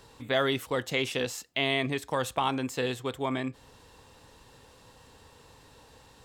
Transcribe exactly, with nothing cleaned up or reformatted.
very flirtatious in his correspondences with women.